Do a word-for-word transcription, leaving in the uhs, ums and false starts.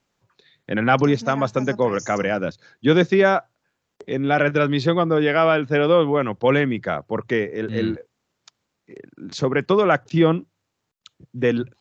En el Napoli están bastante cabreadas. Yo decía en la retransmisión cuando llegaba el cero dos, bueno, polémica, porque el, mm. el, el, sobre todo la acción del